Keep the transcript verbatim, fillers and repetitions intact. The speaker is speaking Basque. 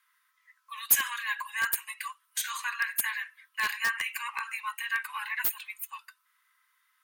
Gurutze Gorriak kudeatzen ditu Eusko Jaurlaritzaren larrialdirako harrera zerbitzuak.